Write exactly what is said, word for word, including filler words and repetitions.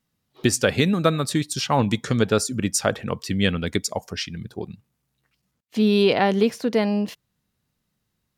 bis dahin und dann natürlich zu schauen, wie können wir das über die Zeit hin optimieren. Und da gibt es auch verschiedene Methoden. Wie äh, legst du denn